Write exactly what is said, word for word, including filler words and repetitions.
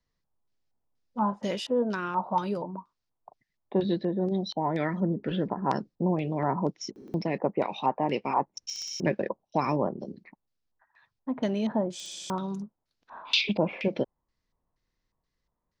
哇塞，是拿黄油吗？对对对，就那种黄油，然后你不是把它弄一弄，然后挤弄在一个裱花袋里，把它挤那个有花纹的那种。那肯定很香。是的，是的。